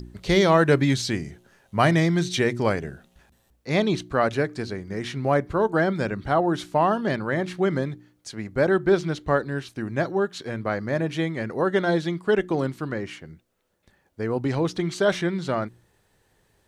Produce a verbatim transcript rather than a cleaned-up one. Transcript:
K R W C. My name is Jake Leiter. Annie's Project is a nationwide program that empowers farm and ranch women to be better business partners through networks and by managing and organizing critical information. They will be hosting sessions on